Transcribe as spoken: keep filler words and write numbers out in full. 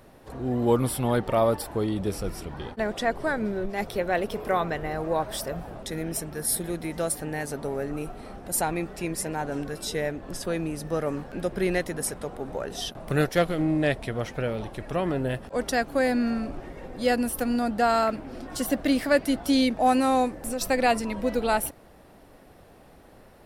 u odnosu na ovaj pravac koji ide sad Srbije? Ne očekujem neke velike promene uopšte. Čini mi se da su ljudi dosta nezadovoljni, pa samim tim se nadam da će svojim izborom doprineti da se to poboljša. Pa ne očekujem neke baš prevelike promene. Očekujem jednostavno da će se prihvatiti ono za šta građani budu glasali.